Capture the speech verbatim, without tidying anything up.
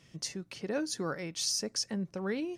Two kiddos who are age six and three.